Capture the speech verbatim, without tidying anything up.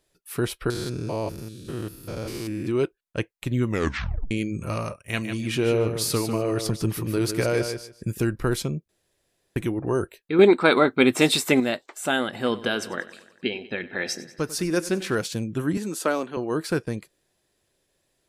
first person uh, do it. Like, can you imagine uh, Amnesia or Soma or something from those guys in third person? I think it would work. It wouldn't quite work, but it's interesting that Silent Hill does work being third person. But see, that's interesting. The reason Silent Hill works, I think,